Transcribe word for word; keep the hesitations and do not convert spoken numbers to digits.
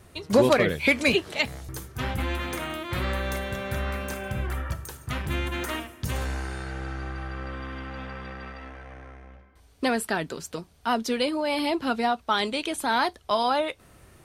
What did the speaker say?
Go for it. Hit me. नमस्कार दोस्तों, आप जुड़े हुए हैं भव्या पांडे के साथ और